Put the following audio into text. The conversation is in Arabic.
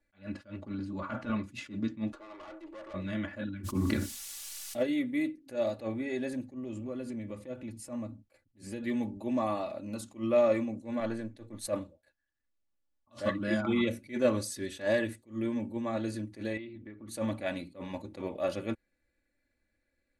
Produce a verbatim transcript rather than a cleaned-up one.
حاجة أنت فاهم كل أسبوع، حتى لو مفيش في البيت ممكن أنا معدي بره نلاقي محل ناكل وكده. اي بيت آه، طبيعي لازم كل اسبوع لازم يبقى فيه اكلة سمك. بالذات يوم الجمعة الناس كلها يوم الجمعة لازم تاكل سمك. مش عارف حصل ايه ليه. ليا في كده، بس مش عارف كل يوم الجمعة لازم تلاقي بياكل سمك. يعني لما كنت ببقى شغال